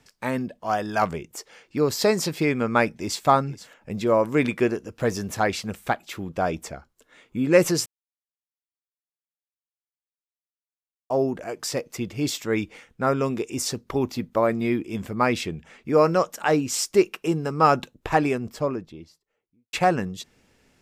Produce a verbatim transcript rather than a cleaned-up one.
and I love it. Your sense of humour make this fun, and you are really good at the presentation of factual data. You let us old accepted history no longer is supported by new information. You are not a stick in the mud paleontologist. Challenged